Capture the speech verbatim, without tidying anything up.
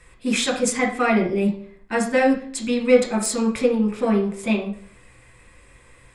He shook his head violently, as though to be rid of some clinging, clawing thing.